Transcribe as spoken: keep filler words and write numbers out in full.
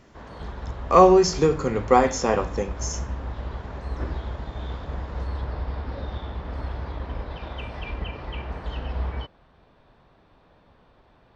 Always look on the bright side of things.